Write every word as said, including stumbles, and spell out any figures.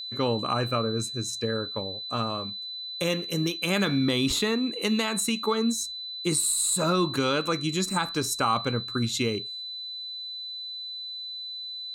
Gold, I thought it was hysterical. Um, and, and the animation in that sequence is so good. Like, you just have to stop and appreciate